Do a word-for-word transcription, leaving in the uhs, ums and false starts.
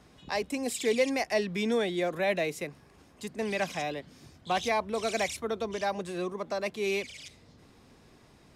I think Australian में albino है ये और रेड आइस है, जितने मेरा ख्याल है। बाकी आप लोग अगर एक्सपर्ट हो तो मेरा मुझे ज़रूर बताना कि